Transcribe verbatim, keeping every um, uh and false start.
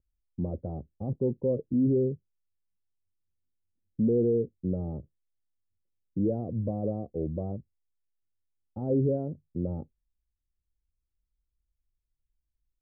maka akụkọ ihe mere na ya bara ụba, ahịa na